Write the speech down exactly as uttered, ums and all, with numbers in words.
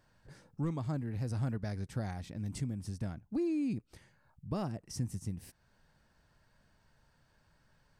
Room one hundred has one hundred bags of trash, and then two minutes is done. Whee! But since it's in